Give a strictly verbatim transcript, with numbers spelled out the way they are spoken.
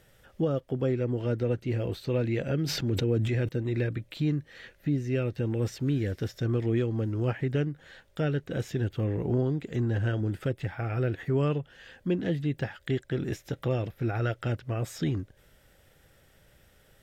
وقبيل مغادرتها أستراليا أمس متوجهة إلى بكين في زيارة رسمية تستمر يوما واحدا، قالت السيناتور وونغ إنها منفتحة على الحوار من أجل تحقيق الاستقرار في العلاقات مع الصين.